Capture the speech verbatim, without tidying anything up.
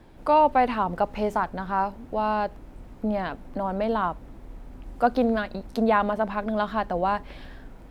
ก็ไปถามกับเภสัชนะคะว่าเนี่ยนอนไม่หลับก็กินมากินยามาสักพักนึงแล้วค่ะแต่ว่า